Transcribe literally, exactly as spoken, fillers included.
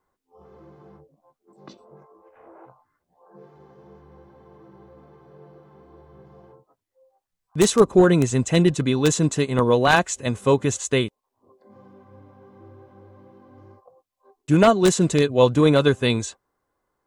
This recording is intended to be listened to in a relaxed and focused state. Do not listen to it while doing other things.